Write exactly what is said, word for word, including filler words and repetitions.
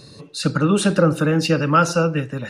Se produce transferencia de masa desde la